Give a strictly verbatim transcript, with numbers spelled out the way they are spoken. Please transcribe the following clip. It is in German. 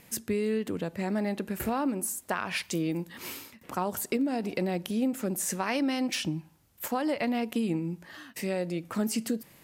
Bild oder permanente Performance dastehen, braucht es immer die Energien von zwei Menschen, volle Energien für die Konstitution